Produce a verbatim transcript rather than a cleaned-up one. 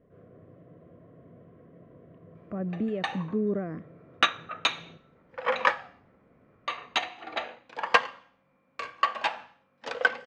Побег, дура.